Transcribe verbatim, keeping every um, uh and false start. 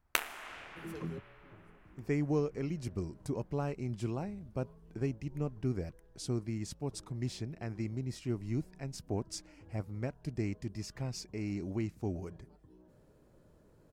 They were eligible to apply in July, but they did not do that. So the Sports Commission and the Ministry of Youth and Sports have met today to discuss a way forward.